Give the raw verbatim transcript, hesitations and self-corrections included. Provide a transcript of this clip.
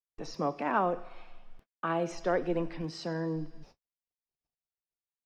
the smoke out, I start getting concerned